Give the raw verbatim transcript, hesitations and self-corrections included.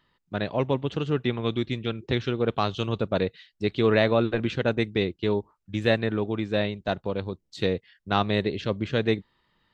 মানে অল্প অল্প ছোট ছোট টিম, দুই তিনজন থেকে শুরু করে পাঁচজন হতে পারে, যে কেউ র্যাগলের বিষয়টা দেখবে, কেউ ডিজাইনের লোগো ডিজাইন, তারপরে হচ্ছে নামের এসব বিষয় দেখবে,